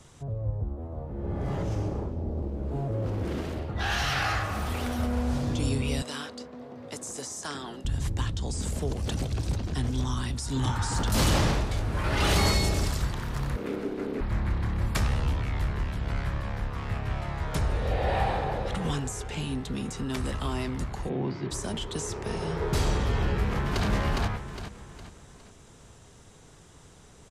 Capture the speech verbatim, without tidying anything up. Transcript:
Do you hear that? It's the sound of battles fought and lives lost. It once pained me to know that I am the cause of such despair.